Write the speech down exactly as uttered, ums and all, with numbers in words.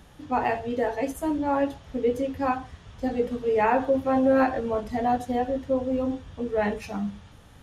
war er wieder Rechtsanwalt, Politiker, Territorialgouverneur im Montana-Territorium und Rancher.